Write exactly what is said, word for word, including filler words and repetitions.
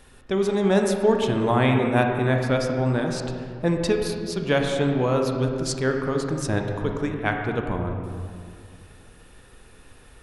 There was an immense fortune lying in that inaccessible nest, and Tip's suggestion was, with the Scarecrow's consent, quickly acted upon.